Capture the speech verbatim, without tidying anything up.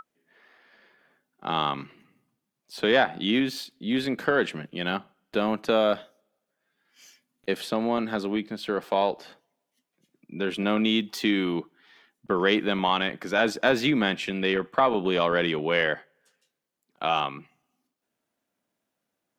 Um, so yeah, use use encouragement. You know, don't. Uh, if someone has a weakness or a fault, there's no need to berate them on it, because as as you mentioned, they are probably already aware. Um.